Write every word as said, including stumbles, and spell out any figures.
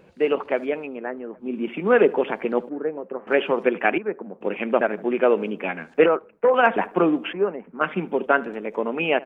de los que habían en el año dos mil diecinueve, cosa que no ocurre en otros resorts del Caribe, como por ejemplo la República Dominicana. Pero todas las producciones más importantes de la economía